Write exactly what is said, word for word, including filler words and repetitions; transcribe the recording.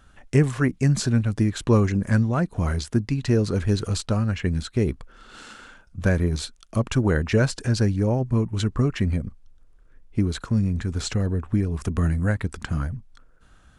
every incident of the explosion, and likewise the details of his astonishing escape, that is, up to where, just as a yawl boat was approaching him, he was clinging to the starboard wheel of the burning wreck at the time,